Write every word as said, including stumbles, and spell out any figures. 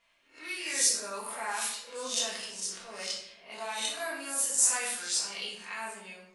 Three years ago, Kraft, Bill Judkins, a poet, and I took our meals at Cypher's on eighth Avenue.